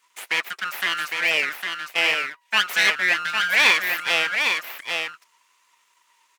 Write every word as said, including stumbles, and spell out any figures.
That's what I'm saying is there. For example, in the U S, um,